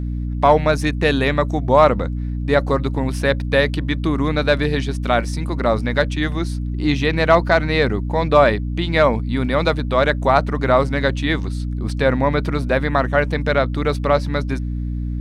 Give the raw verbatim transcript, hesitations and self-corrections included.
Palmas e Telêmaco Borba. De acordo com o CEPTEC, Bituruna deve registrar cinco graus negativos e General Carneiro, Condói, Pinhão e União da Vitória quatro graus negativos. Os termômetros devem marcar temperaturas próximas de